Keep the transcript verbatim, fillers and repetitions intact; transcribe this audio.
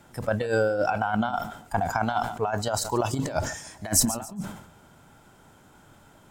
kepada anak-anak, kanak-kanak, pelajar sekolah kita. Dan semalam